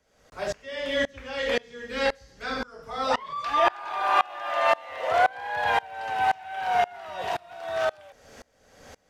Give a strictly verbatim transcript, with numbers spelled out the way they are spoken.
I stand here tonight as your next Member of Parliament.